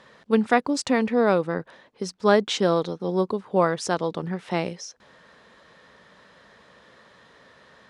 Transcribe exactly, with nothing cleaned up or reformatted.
When Freckles turned her over, his blood chilled, the look of horror settled on her face.